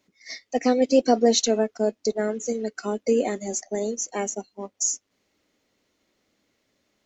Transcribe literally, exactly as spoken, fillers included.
The committee published a record denouncing McCarthy and his claims as a hoax.